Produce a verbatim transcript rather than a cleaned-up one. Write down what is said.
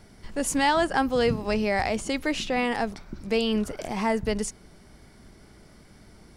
The smell is unbelievable here. A super strand of beans has been discovered.